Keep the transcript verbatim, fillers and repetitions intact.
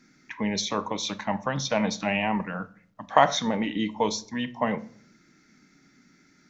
between a circle's circumference and its diameter approximately equals three point